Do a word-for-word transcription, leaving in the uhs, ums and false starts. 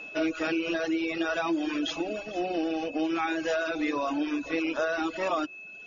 أولئك الذين لهم سوء العذاب وهم في الآخرة